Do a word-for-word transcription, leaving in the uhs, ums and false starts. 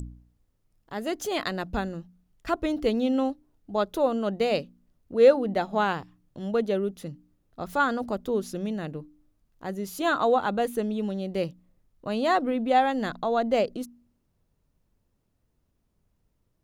Adze kye anapa no, kapintanyi no bɔtoo no dɛ weewu da hɔ a mbogya rutun. Ɔfaa no kɔtoo Sumina do. Adzesua a ɔwɔ abasɛm yi mu nye dɛ, ɔnyɛ aber biara na ɔwɔ dɛ